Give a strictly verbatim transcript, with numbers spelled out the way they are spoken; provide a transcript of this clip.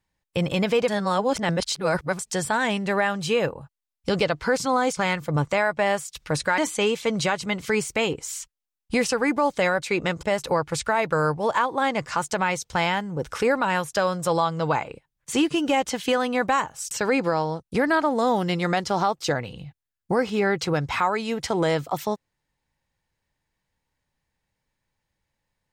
An innovative and low-cost designed around you. You'll get a personalized plan from a therapist, prescribe a safe and judgment-free space. Your Cerebral Therapy treatment therapist or prescriber will outline a customized plan with clear milestones along the way, so you can get to feeling your best. Cerebral, you're not alone in your mental health journey. We're here to empower you to live a full